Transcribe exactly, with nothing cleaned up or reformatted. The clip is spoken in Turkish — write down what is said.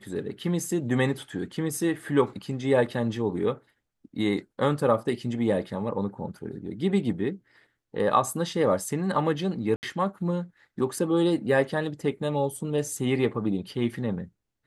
üzere. Kimisi dümeni tutuyor. Kimisi flok, ikinci yelkenci oluyor. Ee, ön tarafta ikinci bir yelken var, onu kontrol ediyor. Gibi gibi. Ee, aslında şey var. Senin amacın yarışmak mı? Yoksa böyle yelkenli bir teknem olsun ve seyir yapabileyim, keyfine mi?